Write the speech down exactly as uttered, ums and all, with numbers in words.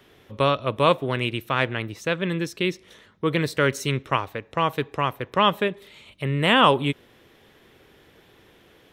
above, above one eighty-five ninety-seven in this case, we're going to start seeing profit, profit, profit, profit. And now you